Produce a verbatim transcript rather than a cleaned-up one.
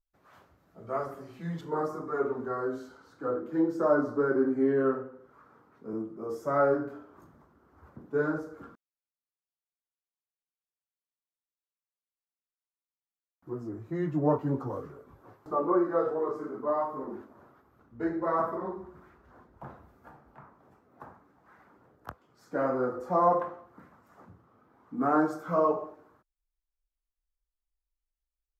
And that's the huge master bedroom, guys. It's got a king size bed in here, a, a side desk. There's a huge walk-in closet. So I know you guys want to see the bathroom. Big bathroom. It's got a tub, nice tub.